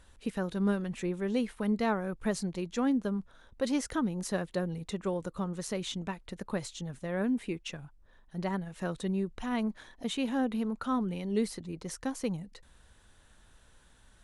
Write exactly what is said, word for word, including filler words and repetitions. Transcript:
He felt a momentary relief when Darrow presently joined them, but his coming served only to draw the conversation back to the question of their own future, and Anna felt a new pang as she heard him calmly and lucidly discussing it.